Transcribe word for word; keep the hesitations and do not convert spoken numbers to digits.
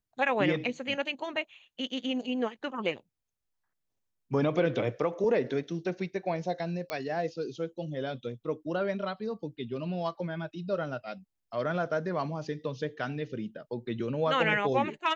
Pero Y bueno, en- eso a ti no te incumbe y, y, y, y no es tu problema. bueno, pero entonces procura, entonces tú te fuiste con esa carne para allá, eso, eso es congelado, entonces procura bien rápido porque yo no me voy a comer matilda ahora en la tarde. Ahora en la tarde vamos a hacer entonces carne frita, porque yo no voy a No, no, comer no, comes, pollo.